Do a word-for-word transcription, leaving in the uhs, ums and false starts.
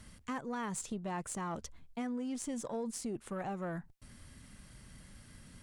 At last he backs out and leaves his old suit forever.